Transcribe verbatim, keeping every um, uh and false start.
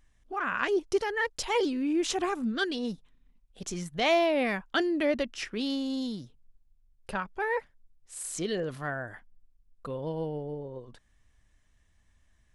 Why did I not tell you you should have money? It is there, under the tree. Copper, silver, gold.